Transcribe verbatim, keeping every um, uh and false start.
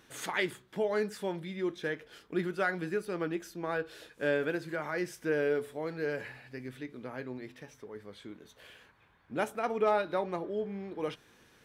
Five Points vom Videocheck. Und ich würde sagen, wir sehen uns dann beim nächsten Mal, äh, wenn es wieder heißt, äh, Freunde der gepflegten Unterhaltung, ich teste euch was Schönes. Lasst ein Abo da, Daumen nach oben oder